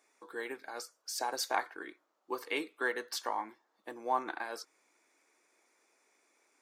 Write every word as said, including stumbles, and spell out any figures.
were graded as satisfactory, with eight graded strong and one as